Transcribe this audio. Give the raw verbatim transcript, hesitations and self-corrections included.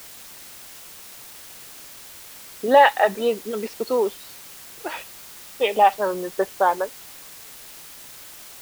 لا بي... ما بيسكتوش. لا احنا ما بننساش فعلا.